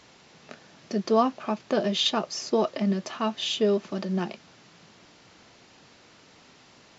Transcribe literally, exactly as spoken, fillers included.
the dwarf crafted a sharp sword and a tough shield for the knight